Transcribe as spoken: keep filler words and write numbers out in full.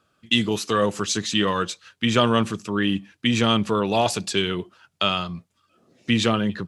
Eagles throw for sixty yards, Bijan run for three, Bijan for a loss of two, um, Bijan inc-